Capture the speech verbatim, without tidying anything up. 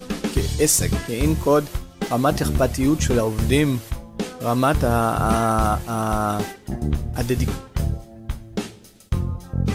כעסק, כאין קוד, רמת אכפתיות של העובדים, רמת ה... ה... ה... הדדיק...